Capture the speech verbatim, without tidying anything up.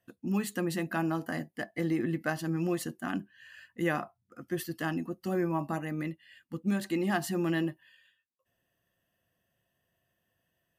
muistamisen kannalta, että, eli ylipäänsä me muistetaan ja pystytään niin kuin toimimaan paremmin, mutta myöskin ihan semmoinen